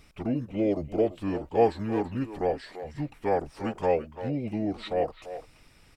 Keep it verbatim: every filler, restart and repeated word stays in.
Trunglor, Brotter, Kashmir, Nitrash, Zuktar, Frikal, Guldur, Short.